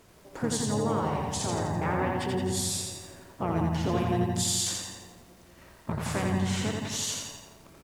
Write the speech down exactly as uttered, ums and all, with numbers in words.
personal lives, our marriages, our employments, our friendships,